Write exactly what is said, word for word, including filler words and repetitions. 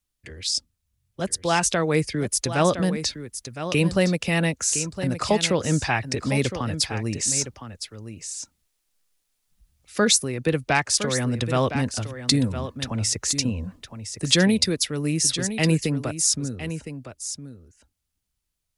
Let's blast our way through its development, gameplay mechanics, and the cultural impact it made upon its release. Firstly, a bit of backstory on the development of Doom twenty sixteen. The journey to its release was anything but smooth.